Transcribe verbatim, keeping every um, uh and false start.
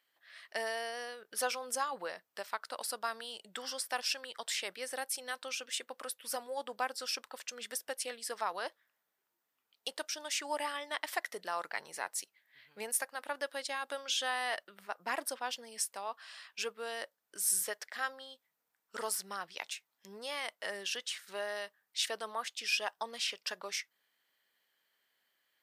zarządzały de facto osobami dużo starszymi od siebie z racji na to, żeby się po prostu za młodu bardzo szybko w czymś wyspecjalizowały i to przynosiło realne efekty dla organizacji. Mhm. Więc tak naprawdę powiedziałabym, że wa- bardzo ważne jest to, żeby z zetkami rozmawiać, nie y, żyć w świadomości, że one się czegoś